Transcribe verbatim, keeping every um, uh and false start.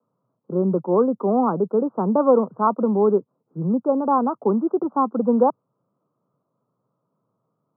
ரெண்டு கோழிக்கும் அடிக்கடி சண்டை வரும் சாப்பிடும்போது. இன்னைக்கு என்னடானா கொஞ்சிக்கிட்டு சாப்பிடுதுங்க.